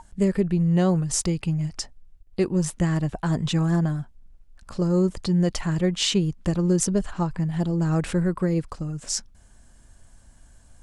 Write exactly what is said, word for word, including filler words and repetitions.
There could be no mistaking it. It was that of Aunt Joanna, clothed in the tattered sheet that Elizabeth Hawken had allowed for her grave clothes.